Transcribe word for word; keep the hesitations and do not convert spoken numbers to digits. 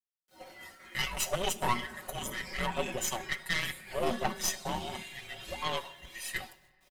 Y los Juegos Paralímpicos de Invierno Mozambique no ha participado en ninguna edición.